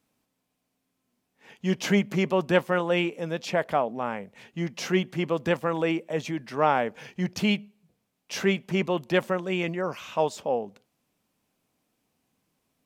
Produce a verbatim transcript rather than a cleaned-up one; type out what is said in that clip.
You treat people differently in the checkout line. You treat people differently as you drive. You te- treat people differently in your household.